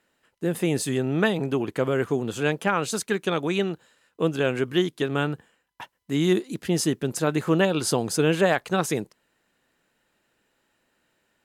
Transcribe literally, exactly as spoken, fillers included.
Den finns ju i en mängd olika versioner, så den kanske skulle kunna gå in under den rubriken, men det är ju i princip en traditionell sång så den räknas inte.